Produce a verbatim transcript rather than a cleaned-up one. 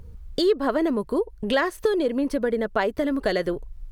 ఈ భవనముకు గ్లాస్తో నిర్మించబడిన పైతలము కలదు.